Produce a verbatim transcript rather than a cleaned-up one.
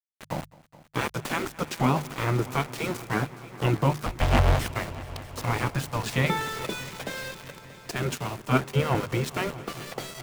There's the tenth, the twelfth, and the thirteenth fret on both the B strings. So I have this little shape, ten, twelve, thirteen on the B string,